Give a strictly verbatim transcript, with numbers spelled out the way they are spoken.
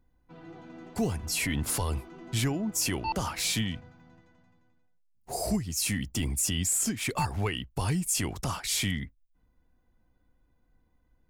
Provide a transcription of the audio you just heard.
冠群芳，柔酒大师，汇聚顶级四十二位白酒大师。